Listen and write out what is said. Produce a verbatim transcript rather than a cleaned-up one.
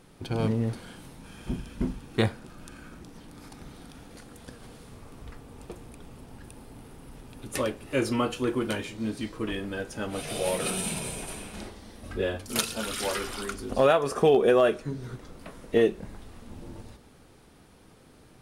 Ja. ja. It's like as much liquid nitrogen as you put in, that's how much water. Yeah. That's how much water freezes. Oh, that was cool. It like, it.